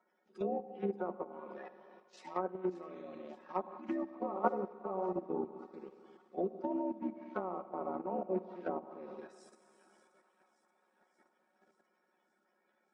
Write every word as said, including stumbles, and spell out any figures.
統計だから車輪のように迫力あるサウンドを作る音のビクターからのお知らせです。